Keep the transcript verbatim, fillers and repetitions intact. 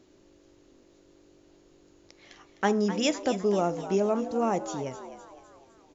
а невеста была в белом платье